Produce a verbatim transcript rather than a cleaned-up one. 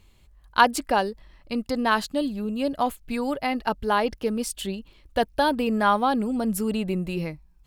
ਅੱਜ ਕੱਲ੍ਹ international union of pure and applied chemistry ਤੱਤਾਂ ਦੇ ਨਾਵਾਂ ਨੂੰ ਮਨਜ਼ੂਰੀ ਦਿੰਦੀ ਹੈ।